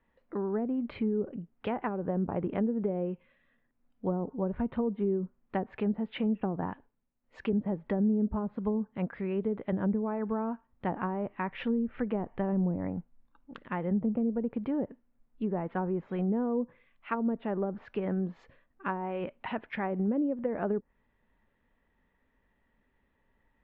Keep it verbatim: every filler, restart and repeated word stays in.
ready to get out of them by the end of the day. Well, what if I told you that Skims has changed all that? Skims has done the impossible and created an underwire bra that I actually forget that I'm wearing. I didn't think anybody could do it. You guys obviously know how much I love Skims. I have tried many of their other